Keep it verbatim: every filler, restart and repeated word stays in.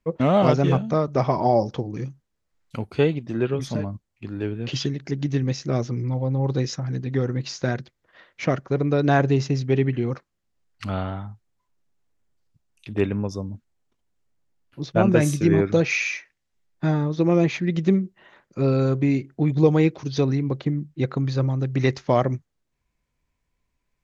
Aa, hadi Bazen ya. hatta daha A altı oluyor. Okey, gidilir o Güzel. zaman. Gidilebilir. Kesinlikle gidilmesi lazım. Nova'nı orada sahnede görmek isterdim. Şarkılarını da neredeyse ezbere biliyorum. Aa, gidelim o zaman. O Ben zaman de ben gideyim hatta seviyorum. ş- ha, o zaman ben şimdi gideyim, e, bir uygulamayı kurcalayayım bakayım yakın bir zamanda bilet var mı?